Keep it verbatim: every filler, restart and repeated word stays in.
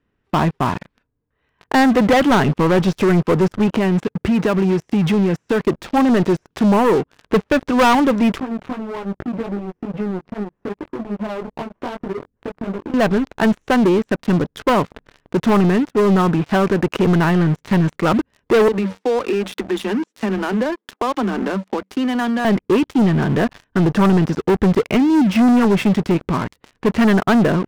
five five. And the deadline for registering for this weekend's P W C Junior Circuit Tournament is tomorrow. The fifth round of the twenty twenty-one P W C Junior Tennis Circuit will be held on Saturday, September eleventh and Sunday, September twelfth. The tournament will now be held at the Cayman Islands Tennis Club. There will be four age divisions, ten and under, twelve and under, fourteen and under, and eighteen and under, and the tournament is open to any junior wishing to take part. The ten and under